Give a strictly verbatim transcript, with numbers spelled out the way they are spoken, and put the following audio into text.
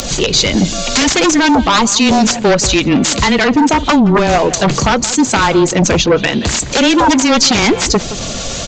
HERSA is run by students for students, and it opens up a world of clubs, societies and social events. It even gives you a chance to